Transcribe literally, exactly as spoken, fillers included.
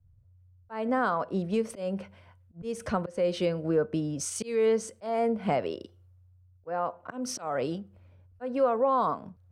By now, if you think this conversation will be serious and heavy, well, I'm sorry, but you are wrong.